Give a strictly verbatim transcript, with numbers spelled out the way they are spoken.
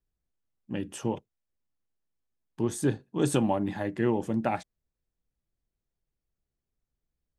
没错，不是，为什么你还给我分大小？